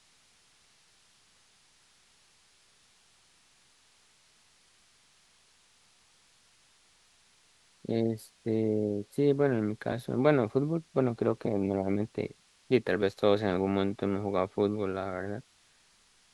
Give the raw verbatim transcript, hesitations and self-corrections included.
Este, sí, bueno, en mi caso, bueno, fútbol, bueno, creo que normalmente, y tal vez todos en algún momento hemos jugado fútbol, la verdad.